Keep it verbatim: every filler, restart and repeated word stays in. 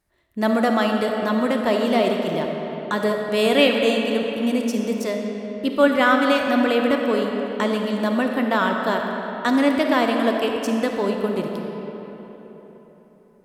നമ്മുടെ മൈൻഡ് നമ്മുടെ കയ്യിലായിരിക്കില്ല. അത് വേറെ എവിടെയെങ്കിലും ഇങ്ങനെ ചിന്തിച്ച് ഇപ്പോൾ രാവിലെ നമ്മൾ എവിടെ പോയി, അല്ലെങ്കിൽ നമ്മൾ കണ്ട ആൾക്കാർ, അങ്ങനത്തെ കാര്യങ്ങളൊക്കെ ചിന്ത പോയിക്കൊണ്ടിരിക്കും.